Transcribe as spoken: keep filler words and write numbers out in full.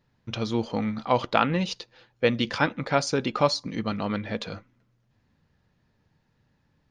Untersuchungen, auch dann nicht, wenn die Krankenkasse die Kosten übernommen hätte.